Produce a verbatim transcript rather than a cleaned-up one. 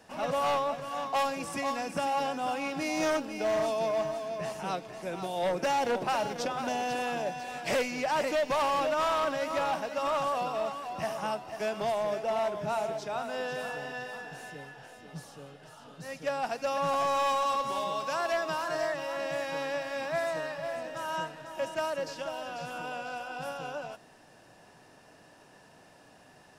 هوا آیسی نزن آی میوندا به حق مادر پرچمه هیئت و بالا نگهدار به حق مادر پرچمه نگهدار مادر منه من پسرشم